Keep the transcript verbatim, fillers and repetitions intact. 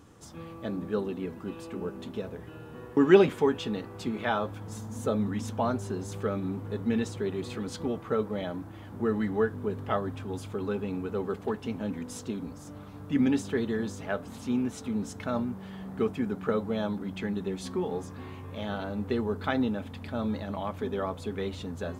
and the ability of groups to work together. We're really fortunate to have some responses from administrators from a school program where we work with Power Tools for Living with over fourteen hundred students. The administrators have seen the students come, go through the program, return to their schools, and they were kind enough to come and offer their observations as